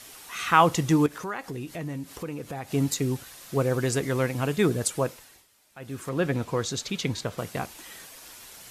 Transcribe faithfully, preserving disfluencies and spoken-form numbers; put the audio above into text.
how to do it correctly and then putting it back into whatever it is that you're learning how to do. That's what I do for a living, of course, is teaching stuff like that.